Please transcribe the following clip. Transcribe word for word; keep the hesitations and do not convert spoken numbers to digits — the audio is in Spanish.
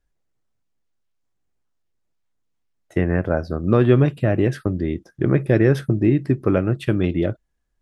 Tienes razón. No, yo me quedaría escondidito. Yo me quedaría escondidito y por la noche me iría.